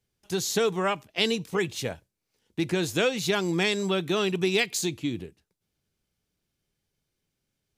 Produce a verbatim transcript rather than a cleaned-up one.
to sober up any preacher, because those young men were going to be executed.